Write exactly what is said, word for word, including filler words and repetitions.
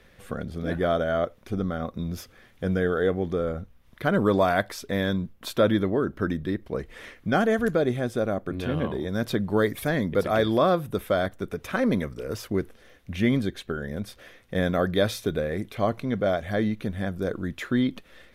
friends, and they yeah. got out to the mountains, and they were able to kind of relax and study the Word pretty deeply. Not everybody has that opportunity, no. and that's a great thing. But I love the fact that the timing of this, with Gene's experience and our guest today, talking about how you can have that retreat